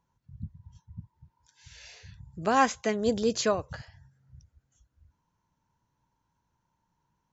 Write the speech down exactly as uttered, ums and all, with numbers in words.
баста медлячок